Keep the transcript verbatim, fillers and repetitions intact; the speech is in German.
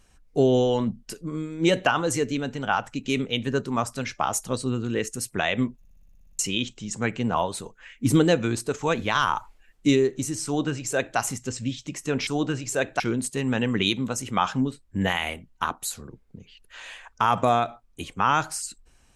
Und mir hat damals ja jemand den Rat gegeben, entweder du machst dann Spaß draus oder du lässt das bleiben. Sehe ich diesmal genauso. Ist man nervös davor? Ja. Ist es so, dass ich sage, das ist das Wichtigste und so, dass ich sage, das Schönste in meinem Leben, was ich machen muss? Nein, absolut nicht. Aber ich mach's.